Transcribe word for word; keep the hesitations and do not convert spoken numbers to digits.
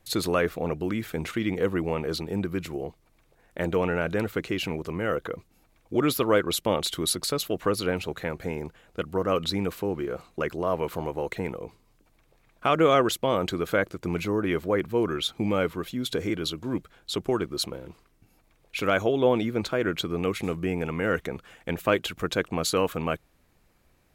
his life on a belief in treating everyone as an individual and on an identification with America, what is the right response to a successful presidential campaign that brought out xenophobia like lava from a volcano? How do I respond to the fact that the majority of white voters, whom I've refused to hate as a group, supported this man? Should I hold on even tighter to the notion of being an American and fight to protect myself and my